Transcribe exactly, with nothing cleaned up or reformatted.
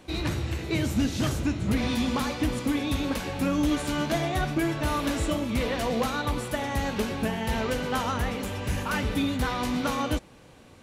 Is this just a dream? I can scream closer than ever down this oh yeah, while I'm standing paralyzed. I feel I'm not a